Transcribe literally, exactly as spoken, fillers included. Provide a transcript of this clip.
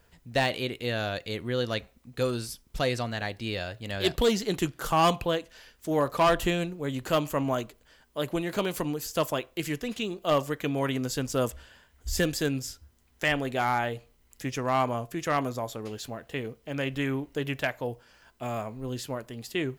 that it uh, it really like goes plays on that idea, you know. It plays into complex for a cartoon where you come from like like when you're coming from stuff like if you're thinking of Rick and Morty in the sense of Simpsons, Family Guy, Futurama. Futurama is also really smart too, and they do they do tackle um, really smart things too.